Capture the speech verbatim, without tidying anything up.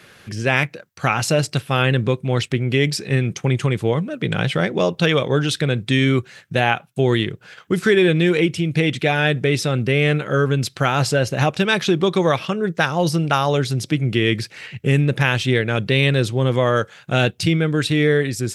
exact process to find and book more speaking gigs in twenty twenty-four? That'd be nice, right? Well, I'll tell you what, we're just going to do that for you. We've created a new eighteen page guide based on Dan Irvin's process that helped him actually book over one hundred thousand dollars in speaking gigs in the past year. Now, Dan is one of our uh, team members here. He's this